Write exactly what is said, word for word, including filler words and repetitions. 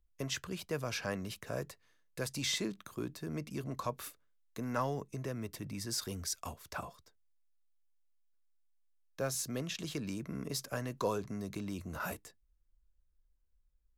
entspricht der Wahrscheinlichkeit, dass die Schildkröte mit ihrem Kopf genau in der Mitte dieses Rings auftaucht. Das menschliche Leben ist eine goldene Gelegenheit.